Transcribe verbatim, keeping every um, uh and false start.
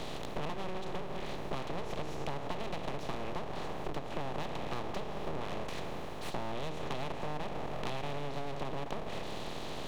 Nowadays, botanist is totally depends on the, the flora of the land. So if higher flora, higher organism is